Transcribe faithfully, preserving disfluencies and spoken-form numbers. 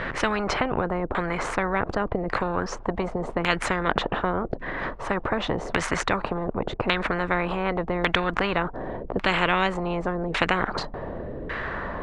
So intent were they upon this, so wrapped up in the cause, the business they had so much at heart, so precious was this document which came from the very hand of their adored leader, that they had eyes and ears only for that.